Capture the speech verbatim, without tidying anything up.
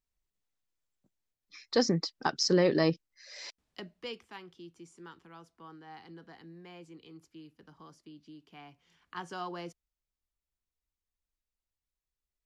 Doesn't, absolutely. A big thank you to Samantha Osborne there. Another amazing interview for the Horsefeed U K. As always,